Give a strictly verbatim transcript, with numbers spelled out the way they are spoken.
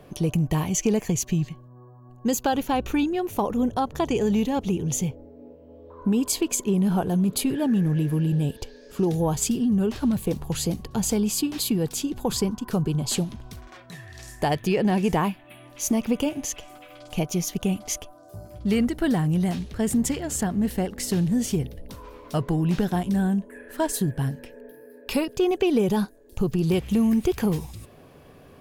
legendariske lakridspibe. Med Spotify Premium får du en opgraderet lytteoplevelse. Meetfix indeholder metylaminolevolinat, fluoroacil nul komma fem procent og salicylsyre ti procent i kombination. Der er dyr nok i dig. Snak vegansk. Katjes Vegansk. Linde på Langeland præsenteres sammen med Falks Sundhedshjælp og Boligberegneren fra Sydbank. Køb dine billetter på billetlugen punktum d k.